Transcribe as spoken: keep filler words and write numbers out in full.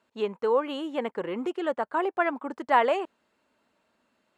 என் தோழி எனக்கு ரெண்டு கிலோ தக்காளி பழம் குடுத்துட்டாளே.